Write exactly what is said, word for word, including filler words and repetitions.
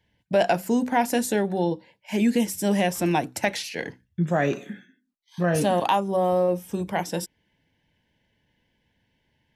But a food processor will, you can still have some like texture. Right. Right. So I love food processors.